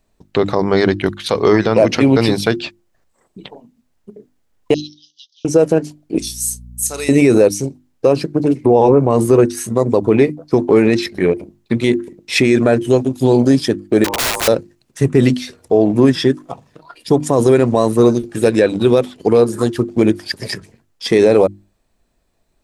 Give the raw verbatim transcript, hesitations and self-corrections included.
Burada kalmaya gerek yok. Sa- Öğlen Ya bir uçaktan buçuk insek zaten sarayını gezersin. Daha çok böyle doğa ve manzara açısından Napoli çok öne çıkıyor. Çünkü şehir merkezi olarak kullanıldığı için böyle tepelik olduğu için çok fazla böyle manzaralı güzel yerleri var. Orada zaten çok böyle küçük küçük şeyler var.